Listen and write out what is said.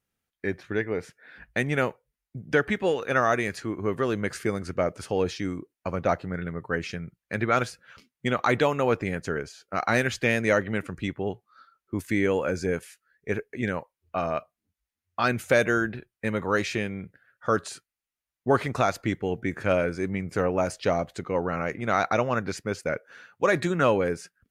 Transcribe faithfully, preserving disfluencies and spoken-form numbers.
It's ridiculous. And, you know, there are people in our audience who, who have really mixed feelings about this whole issue of undocumented immigration. And to be honest, you know, I don't know what the answer is. Uh, I understand the argument from people who feel as if it, you know, uh, unfettered immigration hurts working class people because it means there are less jobs to go around. I, you know, I, I don't want to dismiss that. What I do know is